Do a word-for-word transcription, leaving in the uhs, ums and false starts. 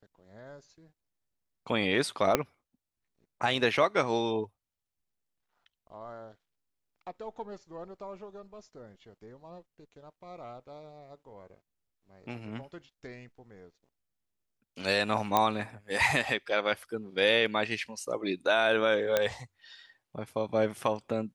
Você conhece? Conheço, claro. Ainda joga ou... Ah, é. Até o começo do ano eu tava jogando bastante. Eu dei uma pequena parada agora. Mas por Uhum. conta de tempo mesmo. É normal, né? É, o cara vai ficando velho, mais responsabilidade, vai, vai, vai, fal- vai faltando